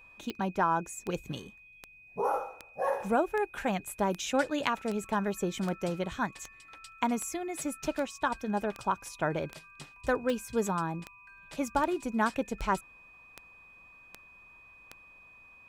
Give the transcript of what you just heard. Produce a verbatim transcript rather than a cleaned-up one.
keep my dogs with me. Grover Krantz died shortly after his conversation with David Hunt, and as soon as his ticker stopped, another clock started. The race was on. His body did not get to pass